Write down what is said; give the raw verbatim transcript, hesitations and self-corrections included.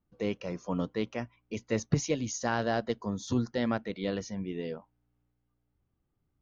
Biblioteca y Fonoteca está especializada de consulta de materiales en video.